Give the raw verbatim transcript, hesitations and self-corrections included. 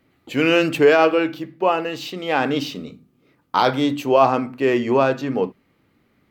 주는 죄악을 기뻐하는 신이 아니시니 악이 주와 함께 유하지 못